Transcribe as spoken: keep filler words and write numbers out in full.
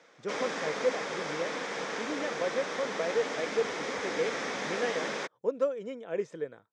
ᱡᱚᱠᱷᱚᱱ ᱥᱟᱭᱠᱮᱞ ᱟᱹᱠᱷᱨᱤᱧᱤᱭᱟᱹ ᱤᱧ ᱤᱧᱟᱹᱜ ᱵᱟᱡᱮᱴ ᱠᱷᱚᱱ ᱵᱟᱭᱨᱮ ᱥᱟᱭᱠᱮᱞ ᱩᱫᱩᱜ ᱛᱮᱜᱮᱭ ᱢᱮᱱᱟᱧᱟ ᱩᱱᱫᱚ ᱤᱧᱤᱧ ᱟᱹᱲᱤᱥ ᱞᱮᱱᱟ ᱾